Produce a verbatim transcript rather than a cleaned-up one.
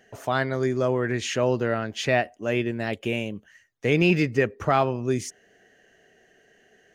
finally lowered his shoulder on Chet late in that game. They needed to probably